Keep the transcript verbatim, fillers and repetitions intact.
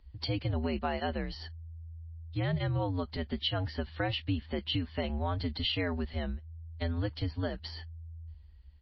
taken away by others. Yan Mo looked at the chunks of fresh beef that Zhu Feng wanted to share with him, and licked his lips.